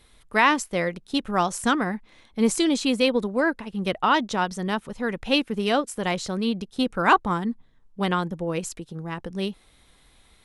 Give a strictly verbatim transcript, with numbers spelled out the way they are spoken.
grass there to keep her all summer, and as soon as she is able to work I can get odd jobs enough with her to pay for the oats that I shall need to keep her up on," went on the boy, speaking rapidly.